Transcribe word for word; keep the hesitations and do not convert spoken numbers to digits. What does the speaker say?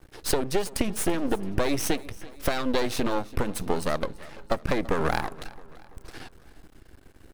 So just teach them the basic foundational principles of it. A paper route.